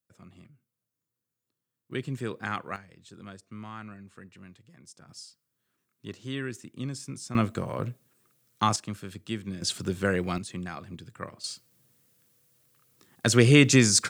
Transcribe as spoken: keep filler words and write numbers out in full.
on him. We can feel outraged at the most minor infringement against us. Yet here is the innocent Son of God asking for forgiveness for the very ones who nailed him to the cross. As we hear Jesus